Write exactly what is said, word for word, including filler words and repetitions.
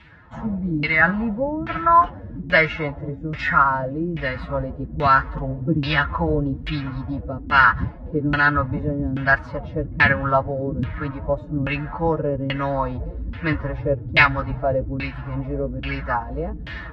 subire a Livorno dai centri sociali, dai soliti quattro ubriaconi figli di papà che non hanno bisogno di andarsi a cercare un lavoro e quindi possono rincorrere noi mentre cerchiamo di fare politica in giro per l'Italia.